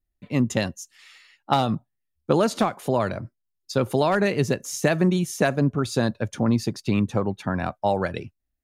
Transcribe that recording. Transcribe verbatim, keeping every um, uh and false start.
intense. Um, but let's talk Florida. So Florida is at seventy-seven percent of twenty sixteen total turnout already.